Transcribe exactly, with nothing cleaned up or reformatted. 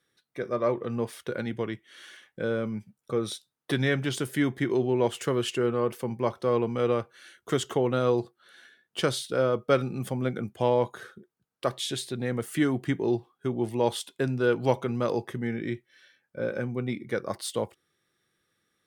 get that out enough to anybody. Um, because to name just a few people, we lost Trevor Sternard from Black Dial of Murder, Chris Cornell, Chester uh, Bennington from Linkin Park. That's just to name a few people who we've lost in the rock and metal community, uh, and we need to get that stopped.